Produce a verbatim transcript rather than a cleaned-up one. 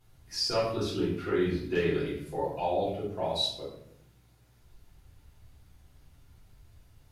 Selflessly prays daily for all to prosper.